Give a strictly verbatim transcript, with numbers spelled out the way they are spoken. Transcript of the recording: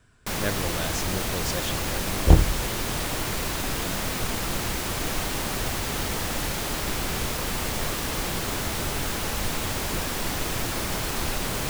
Nevertheless, in this whole session here.